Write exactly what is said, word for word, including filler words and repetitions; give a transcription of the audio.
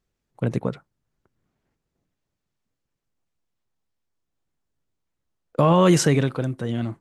cuarenta y cuatro. Oh, yo sabía que era el cuarenta y uno.